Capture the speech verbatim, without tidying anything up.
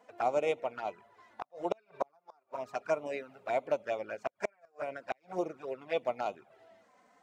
தவறே பண்ணாது. அப்போ உடல் பலமா இருக்கும். சக்கரை நோய் வந்து பயப்பட தேவையில்லை. சக்கரை எனக்கு ஐநூறுக்கு ஒண்ணுமே பண்ணாது.